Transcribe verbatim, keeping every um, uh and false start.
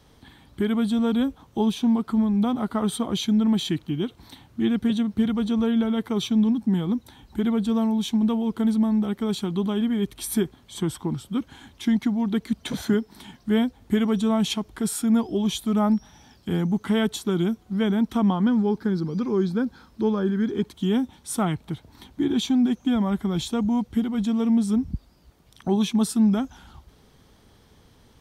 Peri bacaları oluşum bakımından akarsu aşındırma şeklidir. Bir de peri bacalarıyla alakalı şunu da unutmayalım. Peri bacaların oluşumunda volkanizmanın da arkadaşlar dolaylı bir etkisi söz konusudur. Çünkü buradaki tüfü ve peri bacaların şapkasını oluşturan e, bu kayaçları veren tamamen volkanizmadır. O yüzden dolaylı bir etkiye sahiptir. Bir de şunu da ekleyelim arkadaşlar. Bu peri bacalarımızın oluşmasında